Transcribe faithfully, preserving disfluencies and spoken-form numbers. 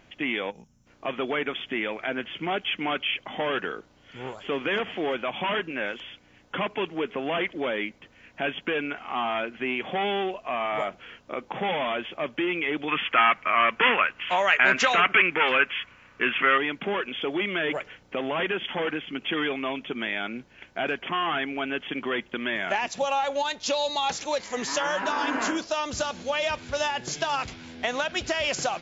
steel, of the weight of steel, and it's much, much harder. Right. So therefore, the hardness, coupled with the lightweight, has been uh, the whole uh, right. uh, cause of being able to stop uh, bullets. All right. And well, Joel, stopping bullets is very important. So we make right. the lightest, hardest material known to man at a time when it's in great demand. That's what I want, Joel Moskowitz from Ceradyne. Two thumbs up, way up for that stock. And let me tell you something.